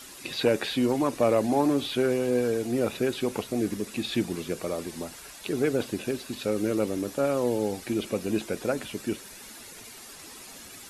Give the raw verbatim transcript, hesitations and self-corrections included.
σε αξίωμα παρά μόνο σε μια θέση όπως ήταν η Δημοτική Σύμβουλος, για παράδειγμα. Και βέβαια στη θέση της ανέλαβε μετά ο κ. Παντελής Πετράκης, ο οποίος